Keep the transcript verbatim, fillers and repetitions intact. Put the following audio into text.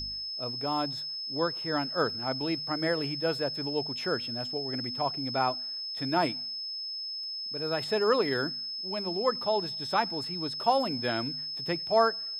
of God's work here on earth. Now, I believe primarily he does that through the local church, and that's what we're going to be talking about tonight. But as I said earlier, when the Lord called his disciples, he was calling them to take part